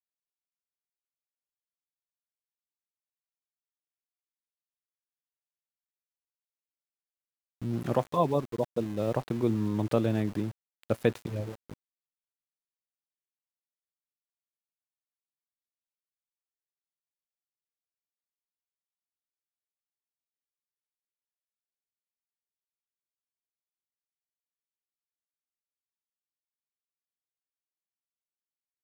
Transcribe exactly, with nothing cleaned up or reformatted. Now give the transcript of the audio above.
مم، رحتها برضه، رحت ال... رحت الجول المنطقة اللي هناك دي، لفيت فيها بقى.